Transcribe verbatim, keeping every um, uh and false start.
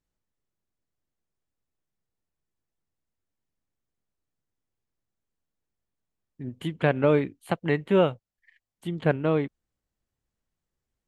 Chim thần ơi, sắp đến chưa? Chim thần ơi,